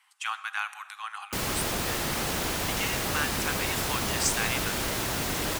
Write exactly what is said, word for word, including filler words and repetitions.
جان به در بردگان حالا دیگه منطقه خاکستری داریم.